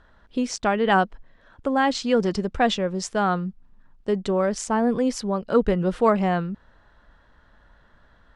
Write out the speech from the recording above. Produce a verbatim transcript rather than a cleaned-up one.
He started up. The latch yielded to the pressure of his thumb. The door silently swung open before him.